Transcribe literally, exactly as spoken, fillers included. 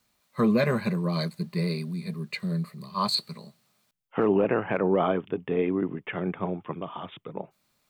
Her letter had arrived the day we had returned from the hospital. Her letter had arrived the day we returned home from the hospital.